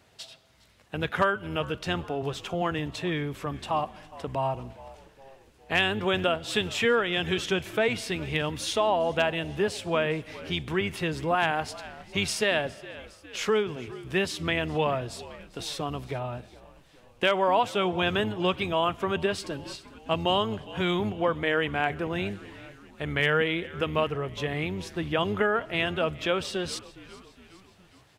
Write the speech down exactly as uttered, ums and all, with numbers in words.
And the curtain of the temple was torn in two from top to bottom. And when the centurion who stood facing him saw that in this way he breathed his last, he said, "Truly, this man was the Son of God." There were also women looking on from a distance, among whom were Mary Magdalene, and Mary, the mother of James, the younger, and of Joseph,